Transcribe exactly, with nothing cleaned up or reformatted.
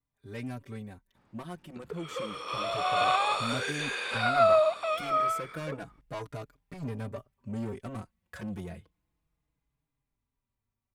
ꯂꯩꯉꯥꯛꯂꯣꯏꯅ ꯃꯍꯥꯛꯀꯤ ꯃꯊꯧꯁꯤꯡ ꯄꯥꯡꯊꯣꯛꯄꯗ ꯃꯇꯦꯡ ꯄꯥꯡꯅꯕ ꯀꯦꯟꯗ꯭ꯔ ꯁꯔꯀꯥꯔꯅ ꯄꯥꯎꯇꯥꯛ ꯄꯤꯅꯅꯕ ꯃꯤꯑꯣꯏ ꯑꯃ ꯈꯟꯕ ꯌꯥꯏ꯫